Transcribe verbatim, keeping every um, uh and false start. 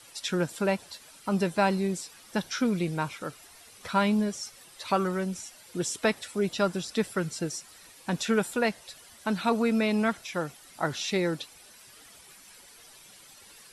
is to reflect on the values that truly matter: kindness, tolerance, respect for each other's differences, and to reflect on how we may nurture our shared